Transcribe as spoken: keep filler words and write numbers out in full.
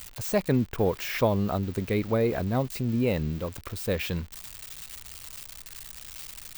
A second torch shone under the gateway, announcing the end of the procession.